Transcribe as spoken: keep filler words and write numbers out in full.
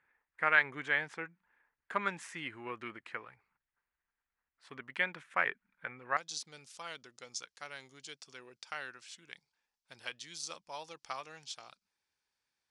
Karanguja answered, "Come and see who will do the killing." So they began to fight, and the Raja's men fired their guns at Karanguja till they were tired of shooting, and had used up all their powder and shot.